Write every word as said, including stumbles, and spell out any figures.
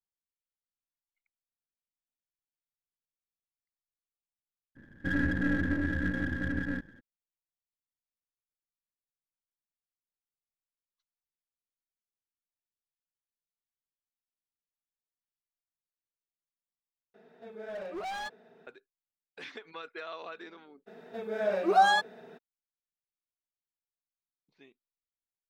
Manter a ordem no mundo. Sim.